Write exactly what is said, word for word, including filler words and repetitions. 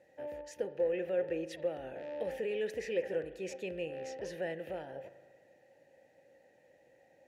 Στο Bolivar Beach Bar, ο θρύλος της ηλεκτρονικής σκηνής, Sven Väth.